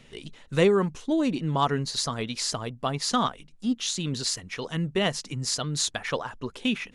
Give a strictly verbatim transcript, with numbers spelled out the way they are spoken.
They are employed in modern society side by side. Each seems essential and best in some special application.